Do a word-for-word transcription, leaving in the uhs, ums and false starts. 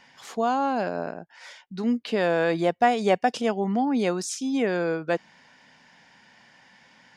Parfois, heu, donc heu, il y a pas il y a pas que les romans, il y a aussi, heu, bah